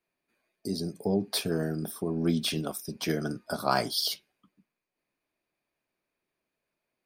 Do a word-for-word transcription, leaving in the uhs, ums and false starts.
is an old term for region of the German Reich.